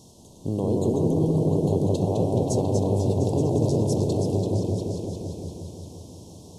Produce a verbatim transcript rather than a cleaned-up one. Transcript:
Neugründung und Kapitalbezahlung mit einer Umsatzbeteiligung.